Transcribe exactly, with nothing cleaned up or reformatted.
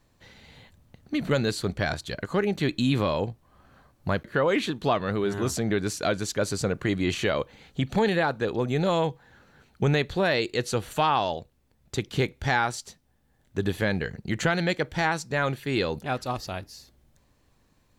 Let me run this one past you. According to Ivo, my Croatian plumber who was yeah. listening to this, I discussed this on a previous show, he pointed out that, well, you know, when they play, it's a foul to kick past the defender. You're trying to make a pass downfield. Yeah, it's offsides.